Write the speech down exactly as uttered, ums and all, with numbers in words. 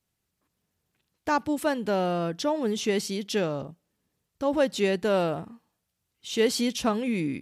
大部分的中文学习者都会觉得学习成语